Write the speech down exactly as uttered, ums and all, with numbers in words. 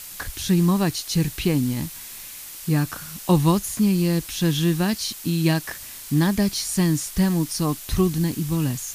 przyjmować cierpienie, jak owocnie je przeżywać i jak nadać sens temu, co trudne i bolesne.